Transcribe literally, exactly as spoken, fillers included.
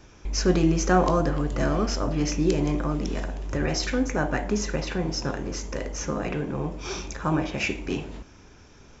So they list out all the hotels, obviously, and then all the uh, the restaurants lah. But this restaurant is not listed, so I don't know how much I should pay.